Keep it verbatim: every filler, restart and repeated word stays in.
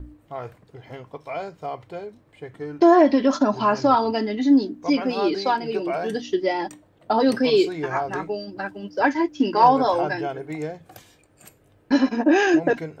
啊，الحين قطعة ثابتة بشكل对对，就很划算。我感觉就是你既可以算那个永居的时间，然后又可以拿拿工拿工资，而且还挺高的，我感觉。